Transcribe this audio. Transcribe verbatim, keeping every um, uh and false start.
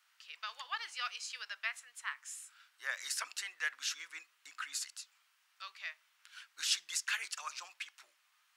Okay, but what, what is your issue with the betting tax? Yeah, it's something that we should even increase it. Okay. We should discourage our young people